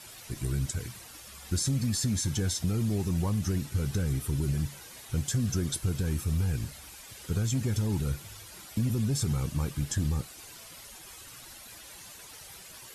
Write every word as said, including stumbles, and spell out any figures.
at your intake. The C D C suggests no more than one drink per day for women and two drinks per day for men. But as you get older, even this amount might be too much.